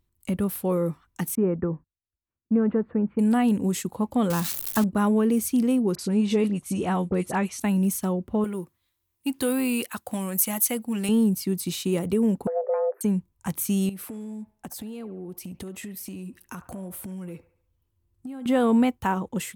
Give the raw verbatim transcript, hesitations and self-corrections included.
ẹ̀dọ̀fóró àti ẹ̀dọ̀. Ní ọjọ́ twenty-nine oṣù kọkànlá, a gbà wọlé sí ilé ìwòsàn Israeli ti Albert Einstein ní Sao Paulo nítorí àkóràn tí atẹ́gùn lẹ́yìn tí ó ti ṣe àdéhùn covid nineteen àti fún àtúnyẹ̀wò ti ìtọ́jú ti àkàn ọ̀fun rẹ̀. Ní ọjọ́ mẹ́ta oṣù